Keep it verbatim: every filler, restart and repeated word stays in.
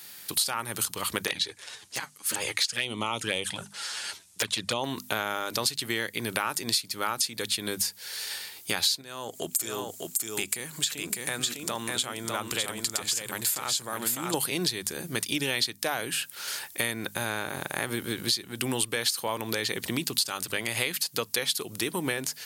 tot staan hebben gebracht met deze ja, vrij extreme maatregelen. Dat je dan, uh, dan zit je weer inderdaad in de situatie dat je het ja, snel op wil, op wil pikken misschien. Pikken, en misschien. dan en zou je inderdaad breder zou je moeten testen. Maar in de fase waar we nu nog in zitten, met iedereen zit thuis en uh, we, we, we doen ons best gewoon om deze epidemie tot staan te brengen, heeft dat testen op dit moment